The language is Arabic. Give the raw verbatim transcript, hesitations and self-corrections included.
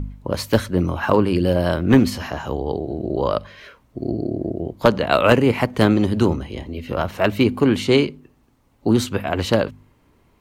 وأستخدمه وأحوله إلى ممسحة و... وقد أعريه حتى من هدومه، يعني أفعل فيه كل شيء ويصبح على شاء